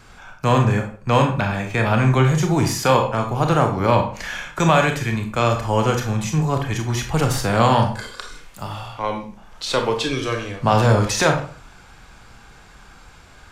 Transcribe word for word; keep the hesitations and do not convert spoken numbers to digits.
넌, 내, 넌 나에게 많은 걸 해주고 있어 라고 하더라고요. 그 말을 들으니까 더더 좋은 친구가 돼주고 싶어졌어요. 아, 아 진짜 멋진 우정이에요. 맞아요. 진짜